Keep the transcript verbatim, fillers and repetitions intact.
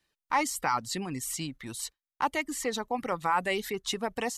a estados e municípios até que seja comprovada a efetiva prestação